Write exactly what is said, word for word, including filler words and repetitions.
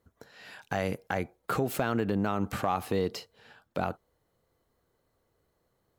I, I co-founded a nonprofit about